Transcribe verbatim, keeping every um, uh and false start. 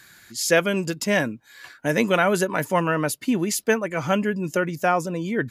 seven to ten. I think when I was at my former M S P, we spent like one hundred thirty thousand dollars a year